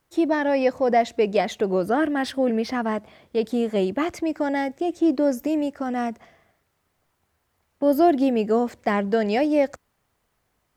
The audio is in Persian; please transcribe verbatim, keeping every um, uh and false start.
کی برای خودش به گشت و گذار مشغول می شود، یکی غیبت می کند، یکی دزدی می کند. بزرگی می گفت در دنیای